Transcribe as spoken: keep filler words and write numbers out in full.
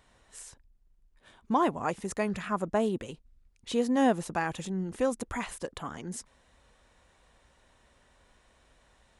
My wife is going to have a baby. She is nervous about it and feels depressed at times.